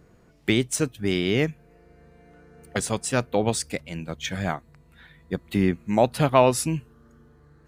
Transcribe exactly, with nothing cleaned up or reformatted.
B Z W, es hat sich ja da was geändert, schau her. Ich habe die Mod heraus,